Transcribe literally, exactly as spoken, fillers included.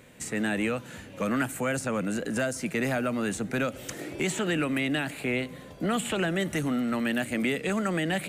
escenario con una fuerza, bueno, ya, ya si querés hablamos de eso, pero eso del homenaje no solamente es un homenaje en video, es un homenaje